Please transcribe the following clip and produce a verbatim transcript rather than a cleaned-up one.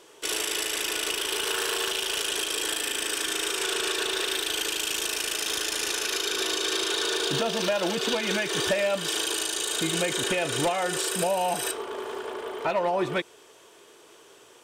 It doesn't matter which way you make the tabs. You can make the tabs large, small. I don't always make